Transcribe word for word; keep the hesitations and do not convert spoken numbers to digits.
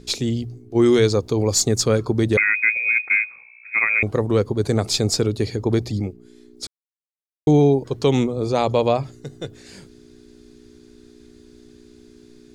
šlí, bojuje za to vlastně, co jakoby dělá. Opravdu jakoby ty nadšence do těch jakoby týmů. Potom zábava.